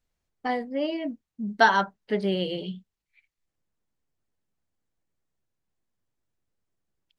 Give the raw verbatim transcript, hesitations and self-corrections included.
अरे बाप रे।